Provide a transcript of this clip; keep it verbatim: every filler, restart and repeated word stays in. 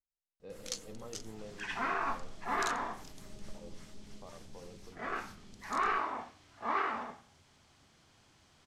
É, é mais no meio do